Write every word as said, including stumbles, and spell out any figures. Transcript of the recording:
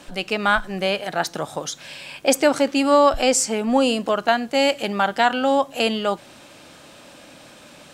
de quema de rastrojos. Este objetivo es muy importante enmarcarlo en lo